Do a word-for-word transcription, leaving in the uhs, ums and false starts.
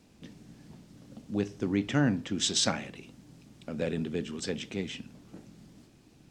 with the return to society of that individual's education.